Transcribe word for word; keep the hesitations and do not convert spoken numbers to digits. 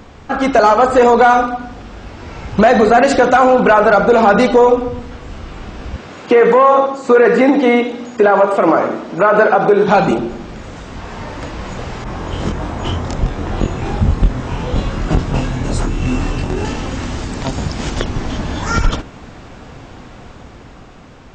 की तलावत से होगा। मैं गुजारिश करता हूं ब्रदर अब्दुल हादी को कि वो सूरह जिन की तिलावत फरमाएं। ब्रदर अब्दुल हादी।